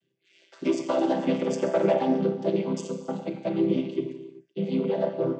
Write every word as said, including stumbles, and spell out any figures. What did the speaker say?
Disposa de filtres que permeten d'obtenir un suc perfectament líquid i viure de color.